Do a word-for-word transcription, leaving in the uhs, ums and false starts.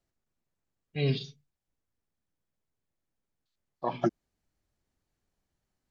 مم. صح.